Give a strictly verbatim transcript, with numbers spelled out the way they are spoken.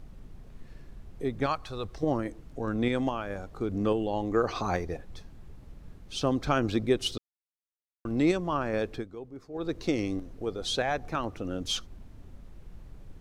It got to the point where Nehemiah could no longer hide it. Sometimes it gets to for Nehemiah to go before the king with a sad countenance,